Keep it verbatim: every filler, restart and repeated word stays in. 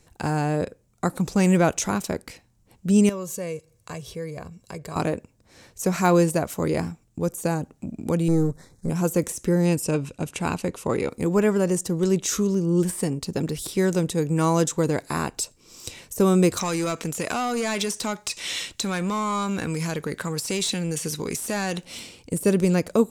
uh, are complaining about traffic. Being able to say, I hear you, I got it. So how is that for you? What's that? What do you, you know, how's the experience of, of traffic for you? You know, whatever that is, to really truly listen to them, to hear them, to acknowledge where they're at. Someone may call you up and say, oh yeah, I just talked to my mom and we had a great conversation and this is what we said. Instead of being like, oh,